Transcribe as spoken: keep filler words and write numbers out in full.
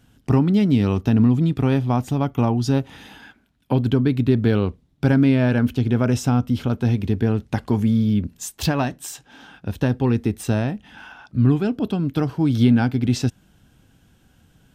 proměnil ten mluvní projev Václava Klause od doby, kdy byl premiérem v těch devadesátých letech, kdy byl takový střelec v té politice. Mluvil potom trochu jinak, když se